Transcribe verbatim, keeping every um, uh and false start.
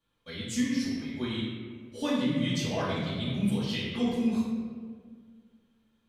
为军属违规，欢迎与九二零影音工作室沟通和。